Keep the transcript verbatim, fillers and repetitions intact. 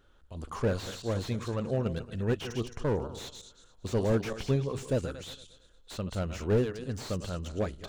On the crest, rising from an ornament enriched with pearls, was a large plume of feathers, sometimes red and sometimes white.